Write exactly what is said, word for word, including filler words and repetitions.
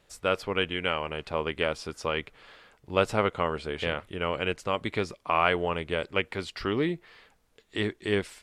That's what I do now. And I tell the guests, it's like, let's have a conversation, yeah. you know, and it's not because I want to get like, cause truly if, if,